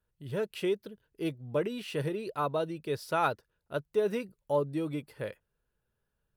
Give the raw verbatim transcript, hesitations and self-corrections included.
यह क्षेत्र एक बड़ी शहरी आबादी के साथ अत्यधिक औद्योगिक है।